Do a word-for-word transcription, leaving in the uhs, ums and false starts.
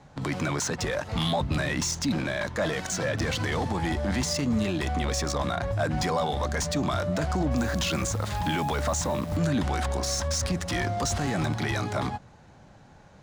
Быть на высоте. Модная и стильная коллекция одежды и обуви весенне-летнего сезона. От делового костюма до клубных джинсов. Любой фасон на любой вкус. Скидки постоянным клиентам.